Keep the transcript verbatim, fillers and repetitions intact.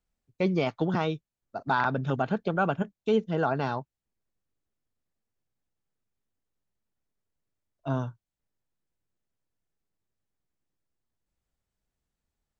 cái nhạc cũng hay. Bà, bà bình thường bà thích trong đó, bà thích cái thể loại nào? Ờ.